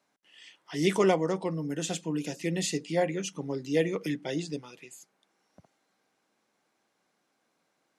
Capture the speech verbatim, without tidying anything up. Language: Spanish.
Allí colaboró con numerosas publicaciones y diarios como el diario El País de Madrid.